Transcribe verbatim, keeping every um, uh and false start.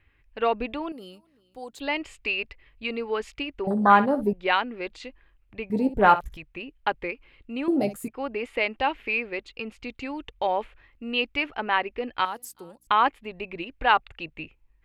Robideau ਨੇ Portland state university ਤੋਂ ਮਾਨਵ ਵਿਗਿਆਨ ਵਿੱਚ ਡਿਗਰੀ ਪ੍ਰਾਪਤ ਕੀਤੀ ਅਤੇ ਨਿਊ ਮੈਕਸੀਕੋ ਦੇ ਸੈਂਟਾ ਫੇ ਵਿੱਚ institute of native American arts ਤੋਂ ਆਰਟਸ ਦੀ ਡਿਗਰੀ ਪ੍ਰਾਪਤ ਕੀਤੀ।